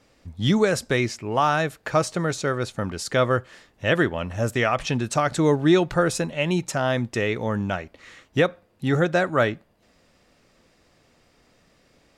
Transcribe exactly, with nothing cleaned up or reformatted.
U S-based live customer service from Discover. Everyone has the option to talk to a real person anytime, day or night. Yep, you heard that right.